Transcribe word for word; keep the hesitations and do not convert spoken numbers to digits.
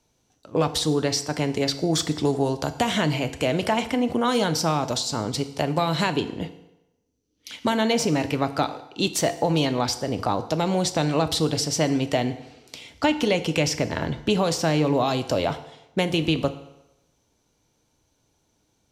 lapsuudesta, kenties kuusikymmentäluvulta tähän hetkeen, mikä ehkä niin kuin ajan saatossa on sitten vaan hävinnyt. Mä annan esimerkin vaikka itse omien lasteni kautta. Mä muistan lapsuudessa sen, miten kaikki leikki keskenään. Pihoissa ei ollut aitoja. Mentiin pimpot